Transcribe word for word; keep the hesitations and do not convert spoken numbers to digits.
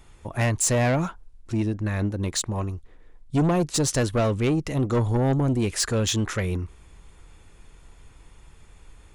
"Oh, Aunt Sarah," pleaded Nan the next morning, "you might just as well wait and go home on the excursion train."